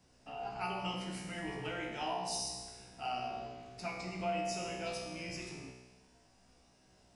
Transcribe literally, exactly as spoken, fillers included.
Uh, I don't know if you're familiar with Larry Goss. Uh, talk to anybody in Southern Gospel music,